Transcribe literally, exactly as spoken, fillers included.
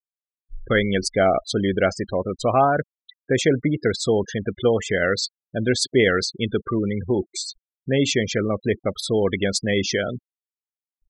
På engelska så lyder det citatet så här: They shall beat their swords into plowshares and their spears into pruning hooks. Nation shall not lift up sword against nation.